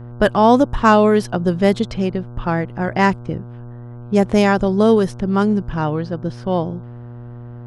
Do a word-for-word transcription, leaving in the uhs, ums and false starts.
but all the powers of the vegetative part are active, yet they are the lowest among the powers of the soul.